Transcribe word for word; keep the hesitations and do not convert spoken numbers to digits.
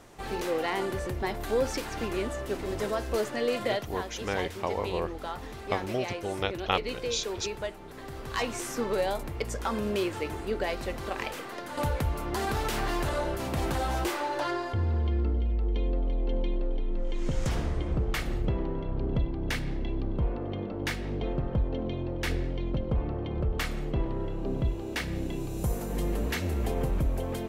Feel हो रहा है and this is my first experience, क्योंकि मुझे बहुत पर्सनली डर था कि शायद मुझे पेन होगा या मेरी आईज यू नो इरिटेट होगी, but I swear it's amazing, you guys should try it.